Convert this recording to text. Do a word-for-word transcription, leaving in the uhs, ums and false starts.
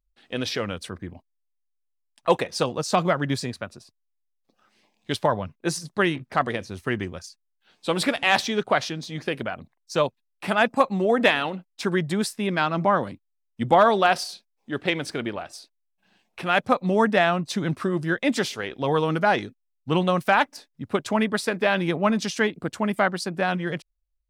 in the show notes for people. Okay, so let's talk about reducing expenses. Here's part one. This is pretty comprehensive. It's a pretty big list. So I'm just going to ask you the questions. You think about them. So can I put more down to reduce the amount I'm borrowing? You borrow less, your payment's going to be less. Can I put more down to improve your interest rate, lower loan to value? Little known fact, you put twenty percent down, you get one interest rate, you put twenty-five percent down to your interest.